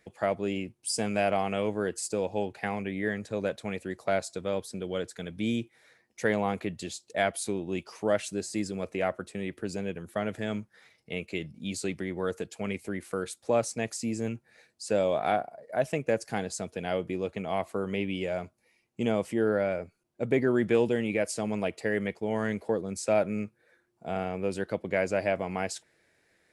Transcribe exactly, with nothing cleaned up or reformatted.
we'll probably send that on over. It's still a whole calendar year until that twenty-three class develops into what it's going to be. Treylon could just absolutely crush this season with the opportunity presented in front of him, and could easily be worth a twenty-three first plus next season. So I, I think that's kind of something I would be looking to offer. Maybe, uh, you know, if you're a, a bigger rebuilder and you got someone like Terry McLaurin, Cortland Sutton, um, those are a couple guys I have on my